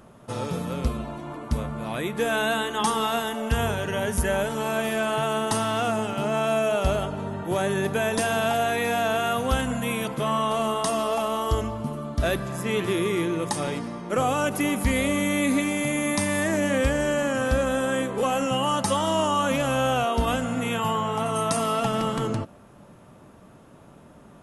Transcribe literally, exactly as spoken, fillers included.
وبعيدا عنا الرزايا والبلايا والنقام أجزلي الخيرات فيه